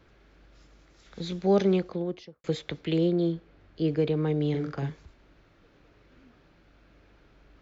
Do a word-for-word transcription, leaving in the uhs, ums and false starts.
сборник лучших выступлений игоря маменко